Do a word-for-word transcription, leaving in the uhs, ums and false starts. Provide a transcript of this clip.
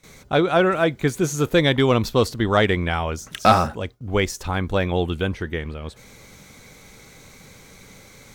I, I don't, I because this is a thing I do when I'm supposed to be writing now, is uh, like waste time playing old adventure games. I was.